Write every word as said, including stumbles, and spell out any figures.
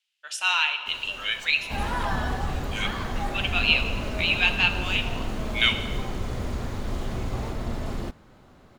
side and being right. grateful. Yeah. What about you? Are you at that point? Nope.